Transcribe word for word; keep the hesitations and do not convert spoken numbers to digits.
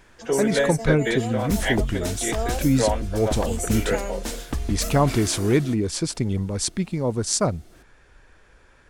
and is comparatively youthful appearance to his water of beauty. His countess readily assisting him by speaking of a son